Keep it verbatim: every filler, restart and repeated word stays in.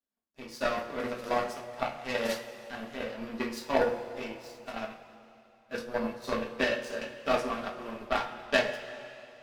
piece. So I've already got the lights cut here and here. I'm going to do this whole piece um, as one solid bit, so it does line up along the back of the bed.